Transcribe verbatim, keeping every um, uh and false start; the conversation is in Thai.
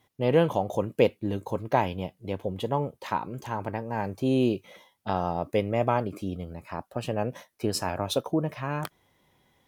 ในเรื่องของขนเป็ดหรือขนไก่เนี่ยเดี๋ยวผมจะต้องถามทางพนักงานที่เอ่อเป็นแม่บ้านอีกทีหนึ่งนะครับเพราะฉะนั้นถือสายรอสักครู่นะครับ